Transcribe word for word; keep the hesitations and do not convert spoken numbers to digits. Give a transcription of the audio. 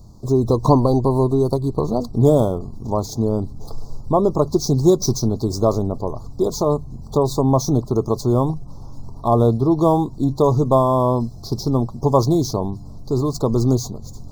Czyli to kombajn powoduje taki pożar? Nie, właśnie mamy praktycznie dwie przyczyny tych zdarzeń na polach. Pierwsza to są maszyny, które pracują, ale drugą i to chyba przyczyną poważniejszą to jest ludzka bezmyślność.